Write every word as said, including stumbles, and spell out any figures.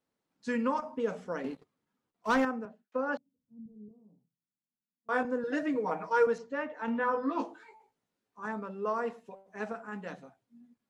Do not be afraid. I am the first and the last. I am the living one. I was dead, and now look, I am alive forever and ever.